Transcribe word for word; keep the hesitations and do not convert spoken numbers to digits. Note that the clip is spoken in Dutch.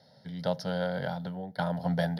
dat uh, ja, de woonkamer een bende